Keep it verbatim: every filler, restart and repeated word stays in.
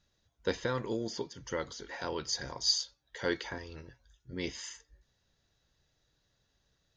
They found all sorts of drugs at Howard's house: cocaine, meth.